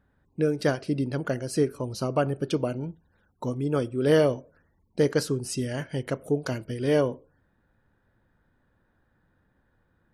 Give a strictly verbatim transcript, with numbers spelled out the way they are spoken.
เนื่องจากที่ดินทำการเกษตรของชาวบ้านในปัจจุบันก็มีน้อยอยู่แล้วแต่ก็สูญเสียให้กับโครงการไปแล้ว